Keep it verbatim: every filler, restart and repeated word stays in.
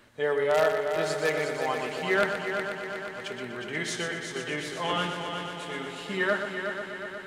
There we are. This is then going to go on to here, which will be reducer, reduce on to here.